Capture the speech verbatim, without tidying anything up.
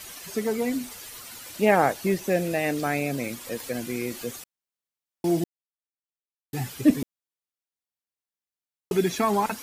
Mexico game? Yeah, Houston and Miami is going to be just. The Deshaun Watson